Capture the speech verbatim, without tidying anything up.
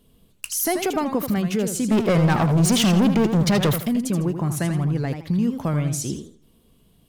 Central Bank of Nigeria C B N na organization wey dey in charge of anything wey concern money like new currency.